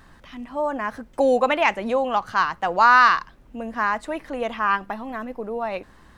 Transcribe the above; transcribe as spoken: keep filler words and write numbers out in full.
ทันโทษนะคือกูก็ไม่ได้อยากจะยุ่งหรอกค่ะแต่ว่ามึงคะช่วยเคลียร์ทางไปห้องน้ำให้กูด้วย